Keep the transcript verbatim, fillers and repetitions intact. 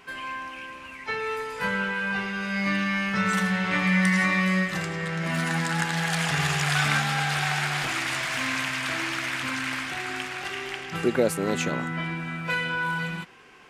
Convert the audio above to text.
Прекрасное начало.